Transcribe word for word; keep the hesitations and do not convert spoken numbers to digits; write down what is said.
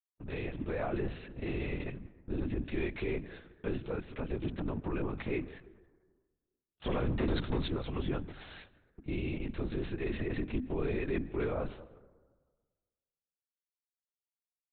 eh, reales, eh, en el sentido de que pues, estás, estás enfrentando a un problema que solamente ellos conocen una solución. Y entonces ese, ese tipo de, de pruebas